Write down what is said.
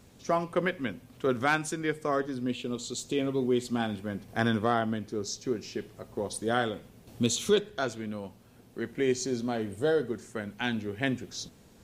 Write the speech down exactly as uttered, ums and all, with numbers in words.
strong commitment to advancing the authority's mission of sustainable waste management and environmental stewardship across the island. Miz Frith, as we know, replaces my very good friend Andrew Hendrickson.